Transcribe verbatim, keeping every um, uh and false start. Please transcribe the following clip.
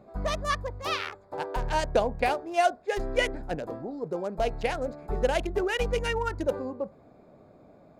Good luck with that! Uh, uh, uh, don't count me out just yet. Another rule of the One Bite Challenge is that I can do anything I want to the food before...